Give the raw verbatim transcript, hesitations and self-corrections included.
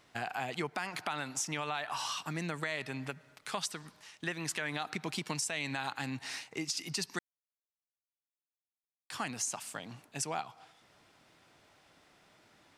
uh, your bank balance and you're like, oh, I'm in the red and the cost of living is going up. People keep on saying that, and it, it just brings kind of suffering as well.